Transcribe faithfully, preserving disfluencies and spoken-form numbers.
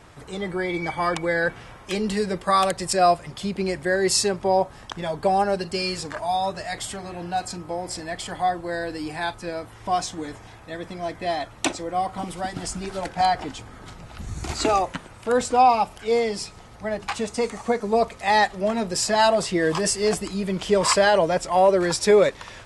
Integrating the hardware into the product itself and keeping it very simple. You know, gone are the days of all the extra little nuts and bolts and extra hardware that you have to fuss with and everything like that. So it all comes right in this neat little package. So first off is we're going to just take a quick look at one of the saddles here. This is the even keel saddle. That's all there is to it.